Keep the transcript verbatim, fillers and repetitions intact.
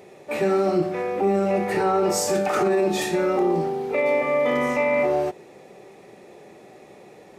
Come inconsequential.